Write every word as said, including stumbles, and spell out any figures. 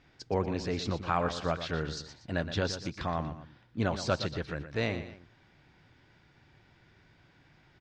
organizational power structures and have just become, you know, such a different thing.